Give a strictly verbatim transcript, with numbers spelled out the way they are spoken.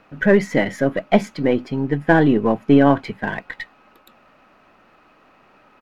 the process of estimating the value of the artifact.